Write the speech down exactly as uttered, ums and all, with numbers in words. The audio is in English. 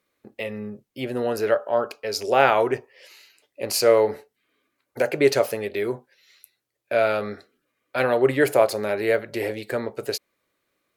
and even the ones that are, aren't as loud. And so that could be a tough thing to do. Um, I don't know. What are your thoughts on that? Do you have, do, have you come up with this?